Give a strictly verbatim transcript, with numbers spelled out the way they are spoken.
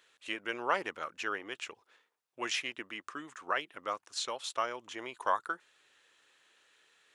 She had been right about Jerry Mitchell. Was she to be proved right about the self-styled Jimmy Crocker?